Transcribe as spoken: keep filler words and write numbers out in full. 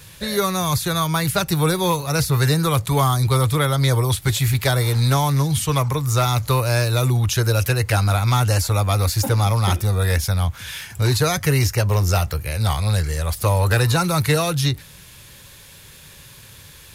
Sì o no, sì o no, ma infatti volevo, adesso vedendo la tua inquadratura e la mia, volevo specificare che no, non sono abbronzato, è la luce della telecamera, ma adesso la vado a sistemare un attimo perché sennò lo diceva Chris che è abbronzato, che no, non è vero, sto gareggiando anche oggi.